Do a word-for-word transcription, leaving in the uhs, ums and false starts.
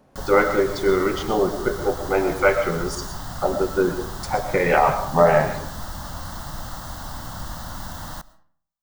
directly to original equipment manufacturers under the Takaya brand.